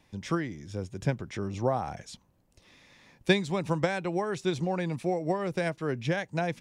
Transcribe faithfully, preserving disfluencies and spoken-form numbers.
the trees as the temperatures rise. Things went from bad to worse this morning in Fort Worth after a jackknife